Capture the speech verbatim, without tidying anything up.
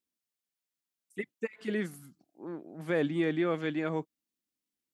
Sempre tem aquele v o o velhinho ali ou a velhinha ro